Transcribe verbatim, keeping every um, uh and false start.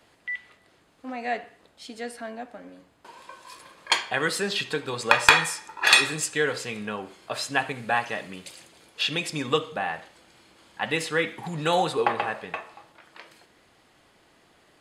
Oh my god, she just hung up on me. Ever since she took those lessons, she isn't scared of saying no, of snapping back at me. She makes me look bad. At this rate, who knows what will happen?